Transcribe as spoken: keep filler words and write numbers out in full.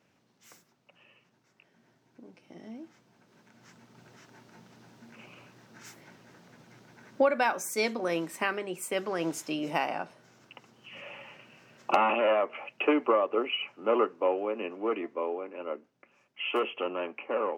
Okay. What about siblings? How many siblings do you have? I have two brothers, Millard Bowen and Woody Bowen, and a sister named Carol